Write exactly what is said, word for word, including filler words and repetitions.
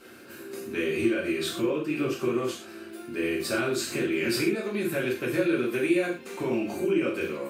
de Hilary Scott y los coros de Charles Kelly. Enseguida comienza el especial de lotería con Julio Otero.